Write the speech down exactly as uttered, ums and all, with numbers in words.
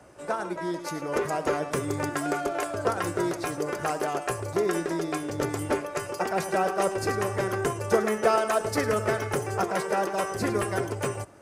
গান গিয়েছিল খাজা জেরি, গান গিয়েছিল খাজা জেরি। আকাশটা কাঁপছিল কেন, জমিটা নাচছিল কেন, আকাশটা কাঁপছিল কেন,